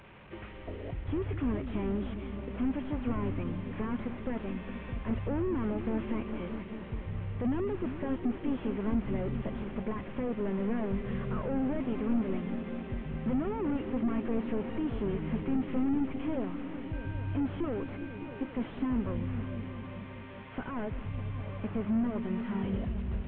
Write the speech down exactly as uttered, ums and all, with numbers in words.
Due to climate change, the temperature is rising, drought is spreading, and all mammals are affected. The numbers of certain species of antelope, such as the black sable and the roan, are already dwindling. The normal routes of migratory species have been thrown into chaos. In short, it's a shambles. For us, it is more than time.